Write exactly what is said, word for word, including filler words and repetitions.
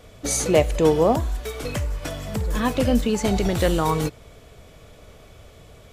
left over. I have taken three centimeter long